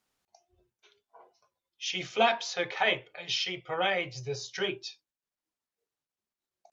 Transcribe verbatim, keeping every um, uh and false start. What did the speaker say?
She flaps her cape as she parades the street.